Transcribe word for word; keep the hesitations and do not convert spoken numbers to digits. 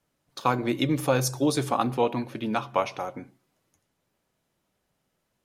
Tragen wir ebenfalls große Verantwortung für die Nachbarstaaten.